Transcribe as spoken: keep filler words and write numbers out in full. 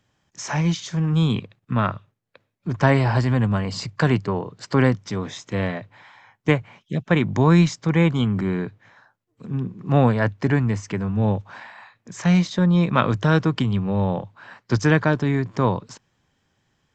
最初に、まあ、歌い始める前にしっかりとストレッチをして、で、やっぱりボイストレーニング、ん、もやってるんですけども、最初に、まあ、歌う時にも、どちらかというと